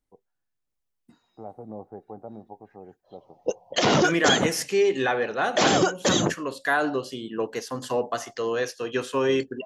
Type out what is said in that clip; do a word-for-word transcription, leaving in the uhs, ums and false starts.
Plazo, no sé, cuéntame un poco sobre este plato. Mira, es que la verdad, a mí me gustan mucho los caldos y lo que son sopas y todo esto. Yo soy